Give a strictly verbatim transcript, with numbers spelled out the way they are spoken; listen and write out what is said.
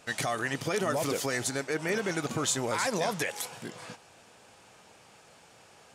in Calgary, and he played hard loved for the it. Flames, and it, it made him into the person he was. I loved yeah. it.